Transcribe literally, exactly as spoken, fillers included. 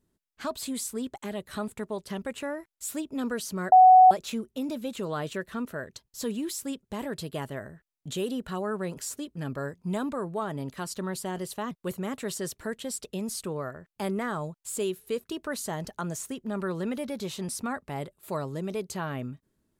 Helps you sleep at a comfortable temperature? Sleep Number Smart lets you individualize your comfort so you sleep better together. J D Power ranks Sleep Number number one in customer satisfaction with mattresses purchased in-store. And now, save fifty percent on the Sleep Number Limited Edition Smart Bed for a limited time.